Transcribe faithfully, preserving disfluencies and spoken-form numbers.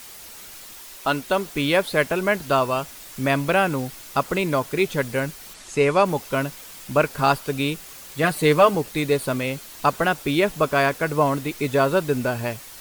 ਅੰਤਮ P F settlement ਦਾਅਵਾ ਮੈਂਬਰਾਂ ਨੂੰ ਆਪਣੀ ਨੌਕਰੀ ਛੱਡਣ, ਸੇਵਾ ਮੁੱਕਣ, ਬਰਖਾਸਤਗੀ ਜਾਂ ਸੇਵਾ ਮੁਕਤੀ ਦੇ ਸਮੇਂ ਆਪਣਾ ਪੀ ਐਫ ਬਕਾਇਆ ਕਢਵਾਉਣ ਦੀ ਇਜਾਜ਼ਤ ਦਿੰਦਾ ਹੈ।